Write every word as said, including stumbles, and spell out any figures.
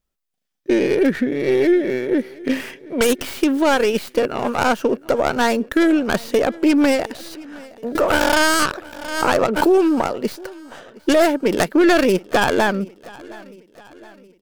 Miksi varisten on asuttava näin kylmässä ja pimeässä? Aivan kummallista. Lehmillä kyllä riittää lämpöä.